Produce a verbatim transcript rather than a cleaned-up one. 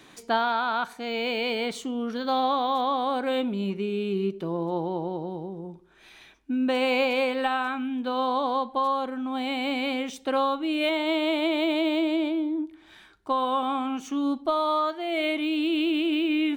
Está Jesús dormidito, velando por nuestro bien, con su poder y